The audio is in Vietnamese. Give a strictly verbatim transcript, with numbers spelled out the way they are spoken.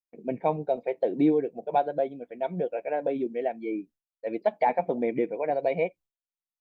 Mình không cần phải tự build được một cái database, nhưng mình phải nắm được là cái database dùng để làm gì, tại vì tất cả các phần mềm đều phải có database hết.